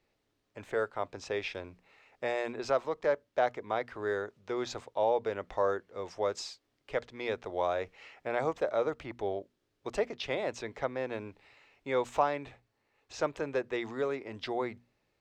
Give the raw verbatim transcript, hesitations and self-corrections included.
and fair compensation. And as I've looked at back at my career, those have all been a part of what's kept me at the Y. And I hope that other people will take a chance and come in and, you know, find something that they really enjoy